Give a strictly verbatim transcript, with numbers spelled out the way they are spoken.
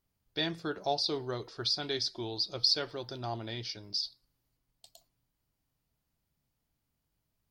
Bamford also wrote for Sunday schools of several denominations.